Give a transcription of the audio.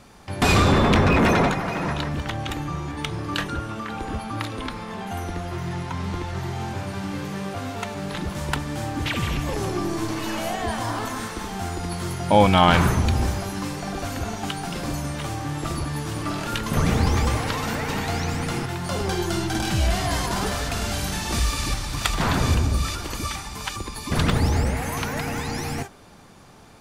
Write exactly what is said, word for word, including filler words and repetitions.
Oh nein.